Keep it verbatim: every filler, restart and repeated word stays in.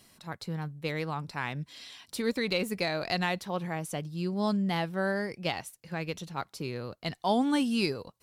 talked to in a very long time, two or three days ago. And I told her, I said, you will never guess who I get to talk to. And only you